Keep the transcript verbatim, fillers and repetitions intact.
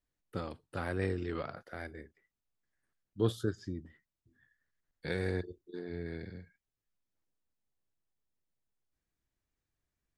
طب تعالى لي بقى، تعالى لي. بص يا سيدي. آه آه